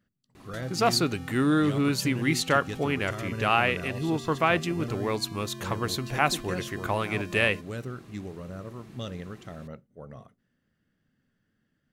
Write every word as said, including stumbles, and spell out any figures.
There's also the Guru, who is the restart point after you die, and who will provide you with the world's most cumbersome password if you're calling it a day. Whether you will run out of money in retirement or not.